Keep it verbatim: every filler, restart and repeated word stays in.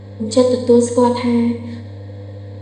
ចិត្តទទួលស្គាល់ថា